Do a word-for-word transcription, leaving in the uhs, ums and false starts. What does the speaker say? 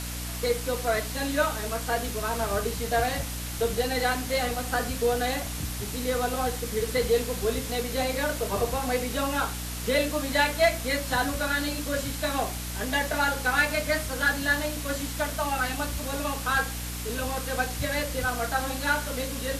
Stage के ऊपर action लियो। अहमद साजी पुराना रॉडी शीटर है, सब जने जानते हैं अहमद साजी कौन है, इसीलिए बोलो इसको फिर से जेल को पुलिस ने भी जाएगा तो भगवान मैं भी जाऊंगा। जेल को भिजा के केस चालू कराने की कोशिश करो, अंडर ट्रायल करा के केस सजा दिलाने की कोशिश करता हूँ। अहमद को बोल रहा हूँ खास इन लोगों से बच के रहे, तेरा मर्डर होगा तो मैं तुझे